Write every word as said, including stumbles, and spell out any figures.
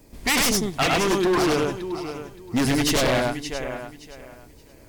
Песнь одну и ту же, не замечая